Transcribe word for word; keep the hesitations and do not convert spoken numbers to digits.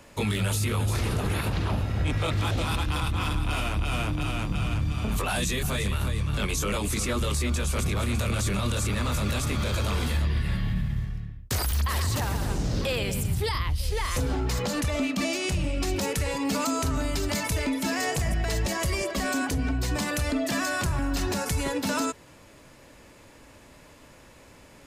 Combinació guanyadora. Flash F M, emissora oficial del Sitges Festival Internacional de Cinema Fantàstic de Catalunya. Això és Flash. El baby que tengo en el sexo es especialista. Me lo entra, lo siento.